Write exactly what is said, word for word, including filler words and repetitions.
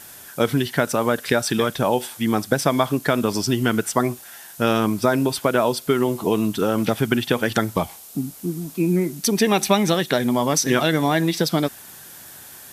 Öffentlichkeitsarbeit, klärst die Leute auf, wie man es besser machen kann, dass es nicht mehr mit Zwang ähm, sein muss bei der Ausbildung und ähm, dafür bin ich dir auch echt dankbar. Zum Thema Zwang sage ich gleich nochmal was. Ja. Im Allgemeinen nicht, dass man das